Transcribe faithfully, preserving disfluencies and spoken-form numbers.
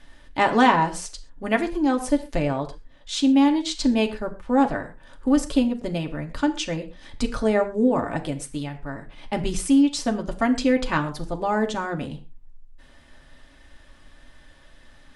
At last, when everything else had failed, she managed to make her brother, who was king of the neighboring country, declare war against the emperor and besiege some of the frontier towns with a large army.